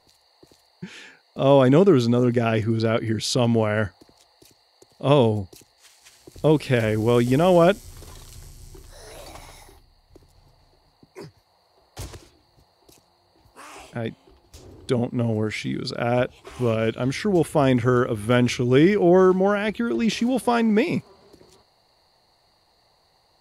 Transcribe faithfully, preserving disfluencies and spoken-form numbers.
Oh, I know there was another guy who was out here somewhere. Oh. Okay, well, you know what? I don't know where she was at, but I'm sure we'll find her eventually, or more accurately, she will find me.